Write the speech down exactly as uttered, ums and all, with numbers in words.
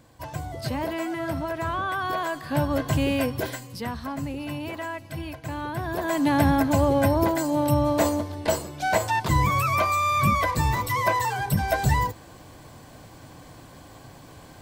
चरण हो राघव के जहाँ मेरा ठिकाना हो।